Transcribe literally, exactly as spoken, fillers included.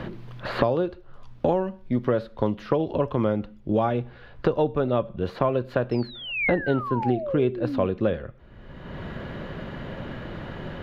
solid, or you press Control or Command Y to open up the solid settings and instantly create a solid layer.